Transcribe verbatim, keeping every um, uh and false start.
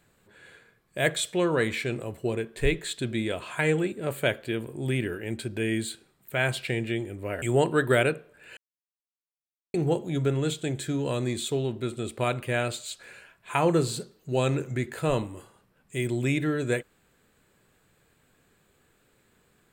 Exploration of what it takes to be a highly effective leader in today's fast-changing environment. You won't regret it. What you've been listening to on these Soul of Business podcasts, how does one become a leader that